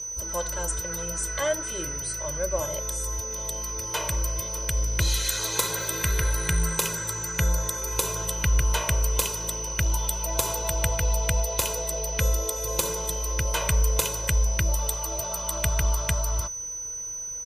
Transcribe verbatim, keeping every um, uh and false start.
the podcast for news and views on robotics.